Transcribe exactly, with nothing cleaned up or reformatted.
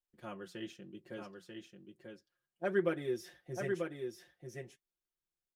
conversation because conversation because everybody is his everybody is his interest.